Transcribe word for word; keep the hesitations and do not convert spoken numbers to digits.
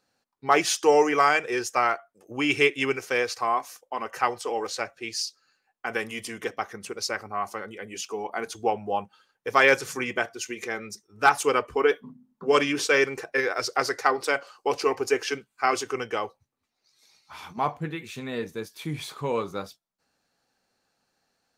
my storyline is that we hit you in the first half on a counter or a set piece, and then you do get back into it in the second half and you, and you score, and it's one one. If I had to free bet this weekend, that's where I put it. What are you saying as, as a counter? What's your prediction? How's it going to go? My prediction is there's two scores that's